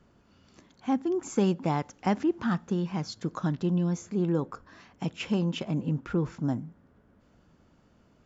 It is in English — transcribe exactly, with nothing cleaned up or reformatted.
Having said that, every party has to continuously look at change and improvement.